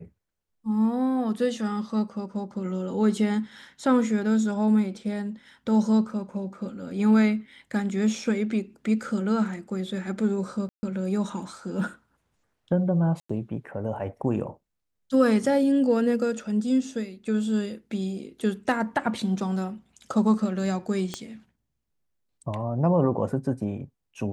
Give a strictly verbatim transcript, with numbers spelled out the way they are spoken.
哦，我最喜欢喝可口可乐了。我以前上学的时候，每天都喝可口可乐，因为感觉水比比可乐还贵，所以还不如喝可乐又好喝。真的吗？水比可乐还贵哦。对，在英国那个纯净水就是比就是大大瓶装的可口可乐要贵一些。哦，那么如果是自己煮